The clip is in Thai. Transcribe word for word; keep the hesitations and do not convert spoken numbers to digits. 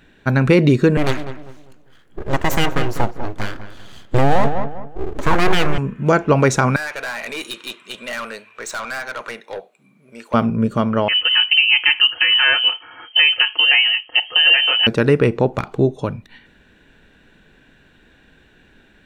การทางเพศดีขึ้นนะแล้วก็สร้างความสุขต่างๆหรือเขาแนะนำว่าลองไปซาวน่าก็ได้อันนี้อีกอีกอีกแนวหนึ่งไปซาวน่าก็ต้องไปอบมีความมีความร้อนเราจะได้ไปพบปะผู้คน